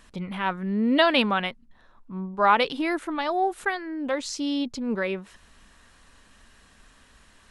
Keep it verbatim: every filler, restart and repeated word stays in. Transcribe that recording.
Didn't have no name on it. Brought it here from my old friend Darcy Tingrave.